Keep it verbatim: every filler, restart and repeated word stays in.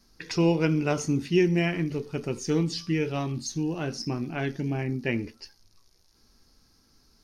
Lektoren lassen viel mehr Interpretationsspielraum zu, als man allgemein denkt.